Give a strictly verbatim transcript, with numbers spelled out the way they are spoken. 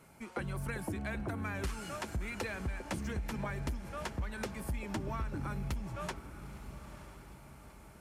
And your friends they enter my room. Need them straight to my tooth. When you're looking for me one and two.